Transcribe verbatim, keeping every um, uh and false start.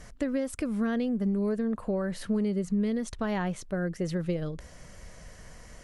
The risk of running the northern course when it is menaced by icebergs is revealed.